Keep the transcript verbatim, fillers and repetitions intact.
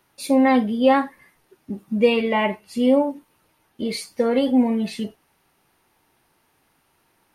És una guia de l'Arxiu Històric Municipal.